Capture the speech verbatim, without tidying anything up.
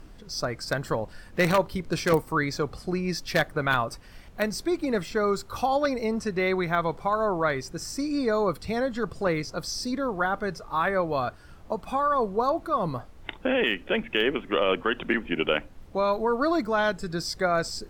Psych Central. They help keep the show free, so please check them out. And speaking of shows, calling in today we have Opara Rice, the C E O of Tanager Place of Cedar Rapids, Iowa. Opara, welcome. Hey, thanks, Gabe. It's uh, great to be with you today. Well, we're really glad to discuss